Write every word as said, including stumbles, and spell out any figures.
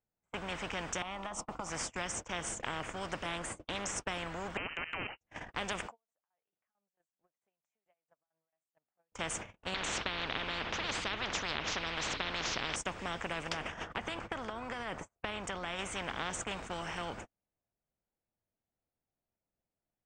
significant, Dan. That's because the stress tests uh, for the banks in Spain will be, and of course it comes as we've seen two days of unrest and protests in Spain and a pretty savage reaction on the Spanish uh, stock market overnight. I think the longer that Spain delays in asking for help